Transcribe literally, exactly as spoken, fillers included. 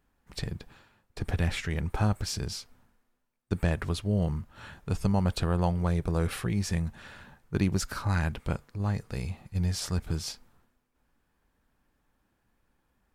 to pedestrian purposes. The bed was warm, the thermometer a long way below freezing, that he was clad but lightly in his slippers.